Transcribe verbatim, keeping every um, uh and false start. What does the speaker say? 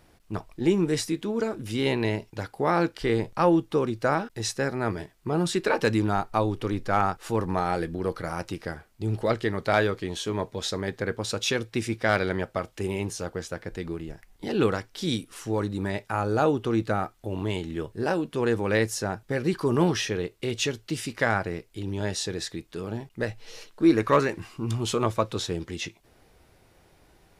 No, l'investitura viene da qualche autorità esterna a me, ma non si tratta di una autorità formale, burocratica, di un qualche notaio che insomma possa mettere, possa certificare la mia appartenenza a questa categoria. E allora chi fuori di me ha l'autorità, o meglio, l'autorevolezza per riconoscere e certificare il mio essere scrittore? Beh, qui le cose non sono affatto semplici.